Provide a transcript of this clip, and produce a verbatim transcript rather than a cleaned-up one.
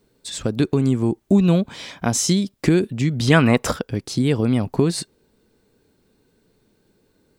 que ce soit de haut niveau ou non, ainsi que du bien-être euh, qui est remis en cause